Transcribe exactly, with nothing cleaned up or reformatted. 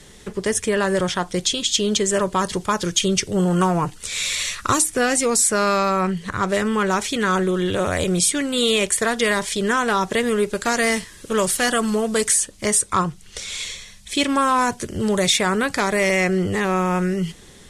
Puteți scrie la zero șapte cinci cinci zero patru patru cinci unu nouă. Astăzi o să avem la finalul emisiunii extragerea finală a premiului pe care îl oferă Mobex S A. Firma mureșeană care uh,